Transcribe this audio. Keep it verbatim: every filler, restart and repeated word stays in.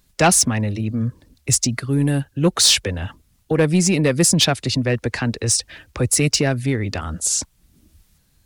Das, meine Lieben, ist die grüne Luchsspinne oder wie sie in der wissenschaftlichen Welt bekannt ist, Poinsettia viridans.